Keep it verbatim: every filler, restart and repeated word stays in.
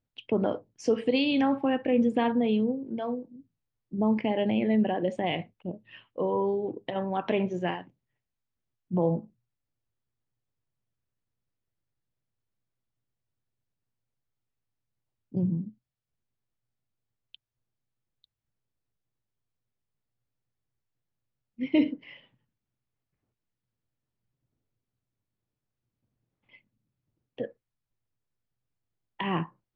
Tipo, não, sofri e não foi aprendizado nenhum, não, não quero nem lembrar dessa época. Ou é um aprendizado. Bom, uhum, ah.